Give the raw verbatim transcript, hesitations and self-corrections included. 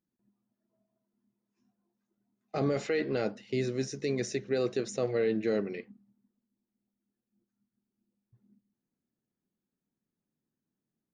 I'm afraid not. He's visiting a sick relative somewhere in Germany.